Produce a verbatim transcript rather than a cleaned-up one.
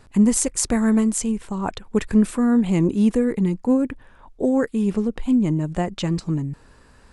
and this experiments he thought would confirm him either in a good or evil opinion of that gentleman.